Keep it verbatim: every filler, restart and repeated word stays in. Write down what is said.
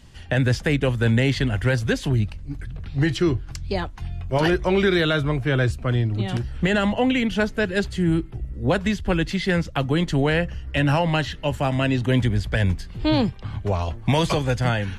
and the State of the Nation address this week. Me too. Yeah. Only, I, only realize Mangfiala is Spanish. Yeah. I mean, I'm only interested as to what these politicians are going to wear and how much of our money is going to be spent. Hmm. Wow. Most of the time.